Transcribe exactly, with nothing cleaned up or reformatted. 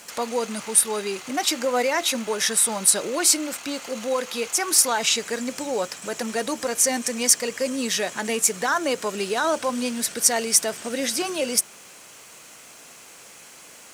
погодных условий. Иначе говоря, чем больше солнца осенью в пик уборки, тем слаще корнеплод. В этом году проценты несколько ниже, а на эти данные повлияло, по мнению специалистов, повреждение листа